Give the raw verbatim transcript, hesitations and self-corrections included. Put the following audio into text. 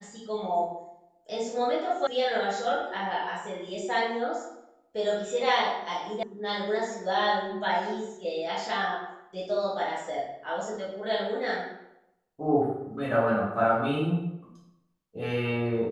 así como, en su momento fui a Nueva York a, hace diez años, pero quisiera ir a alguna ciudad, algún país que haya de todo para hacer. ¿A vos se te ocurre alguna? Uf, mira, bueno, para mí, eh,